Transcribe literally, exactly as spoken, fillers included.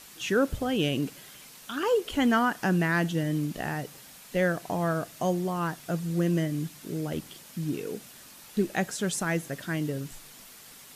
you're playing, I cannot imagine that there are a lot of women like you who exercise the kind of